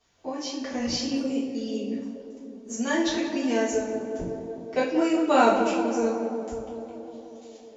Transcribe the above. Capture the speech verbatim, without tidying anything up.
Очень красивое имя. Знаешь, как меня зовут? Как мою бабушку зовут?